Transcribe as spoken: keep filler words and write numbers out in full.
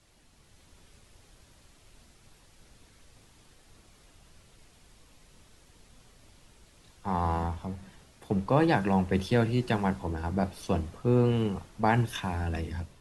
อ๋อครับผมก็อยากลองไปเที่ยวที่จังหวัดผมนะครับแบบสวนผึ้งบ้านคาอะไรอย่างเงี้ยครับ